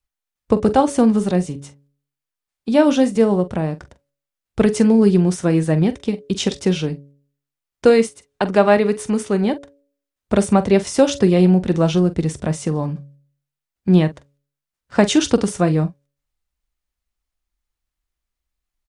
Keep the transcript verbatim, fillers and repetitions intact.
Попытался он возразить. Я уже сделала проект. Протянула ему свои заметки и чертежи. То есть, отговаривать смысла нет? Просмотрев все, что я ему предложила, переспросил он. Нет. Хочу что-то свое.